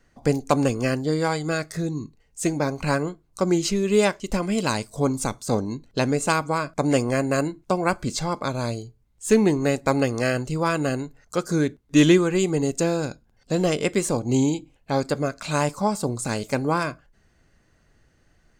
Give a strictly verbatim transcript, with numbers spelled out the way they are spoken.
เป็นตำแหน่งงานย่อยๆมากขึ้นซึ่งบางครั้งก็มีชื่อเรียกที่ทำให้หลายคนสับสนและไม่ทราบว่าตำแหน่งงานนั้นต้องรับผิดชอบอะไรซึ่งหนึ่งในตำแหน่งงานที่ว่านั้นก็คือ Delivery Manager และในเอพิโซดนี้เราจะมาคลายข้อสงสัยกันว่า